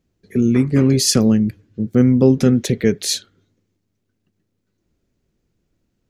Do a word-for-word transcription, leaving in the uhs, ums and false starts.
illegally selling Wimbledon tickets.